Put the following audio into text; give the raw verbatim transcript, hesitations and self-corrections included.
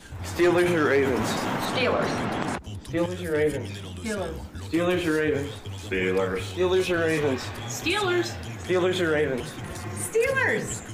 Steelers or Ravens? Steelers. Steelers or Ravens? Steelers. Steelers or Ravens? Steelers. Steelers or Ravens? Steelers. Steelers or Ravens? Steelers.